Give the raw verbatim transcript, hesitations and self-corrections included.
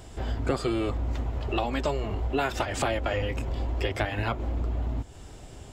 ก็คือเราไม่ต้องลากสายไฟไปไกลๆนะครับ